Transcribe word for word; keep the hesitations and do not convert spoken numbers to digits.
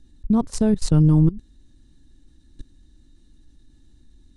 Not so, Sir Norman.